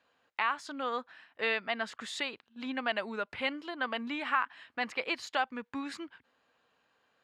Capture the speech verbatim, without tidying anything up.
er sådan noget, øh, man har skulle se lige når man er ude at pendle, når man lige har, man skal et stop med bussen,